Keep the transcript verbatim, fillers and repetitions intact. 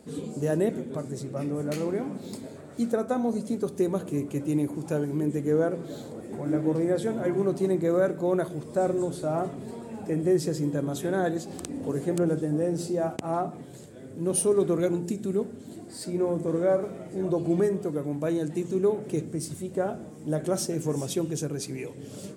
de ANEP participando de la reunión y tratamos distintos temas que, que tienen justamente que ver con la coordinación. Algunos tienen que ver con ajustarnos a tendencias internacionales, por ejemplo la tendencia a no solo otorgar un título, sino otorgar un documento que acompaña al título que especifica la clase de formación que se recibió.